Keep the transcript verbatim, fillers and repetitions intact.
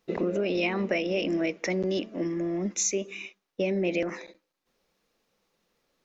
amaguru yambaye inkweto ni umunsi yemerewe